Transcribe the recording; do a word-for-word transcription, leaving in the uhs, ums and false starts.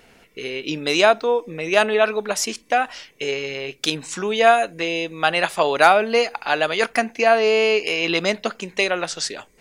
eh, inmediato, mediano y largo placista eh, que influya de manera favorable a la mayor cantidad de eh, elementos que integran la sociedad.